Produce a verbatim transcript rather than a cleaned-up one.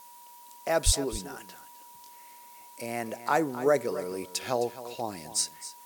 Absolutely not. And I regularly tell clients,